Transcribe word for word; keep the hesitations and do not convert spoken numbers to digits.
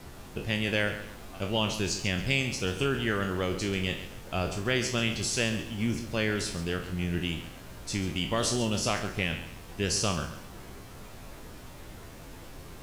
the Peña there have launched this campaign. It's their third year in a row doing it uh, to raise money to send youth players from their community to the Barcelona soccer camp this summer.